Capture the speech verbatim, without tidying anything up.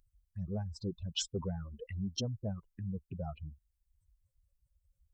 At last it touched the ground, and he jumped out and looked about him.